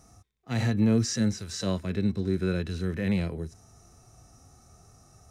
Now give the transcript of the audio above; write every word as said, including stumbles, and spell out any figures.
I had no sense of self. I didn't believe that I deserved any outward.